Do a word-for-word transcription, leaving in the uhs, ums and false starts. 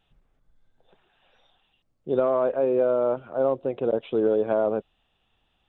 You know, I I, uh, I don't think it actually really had.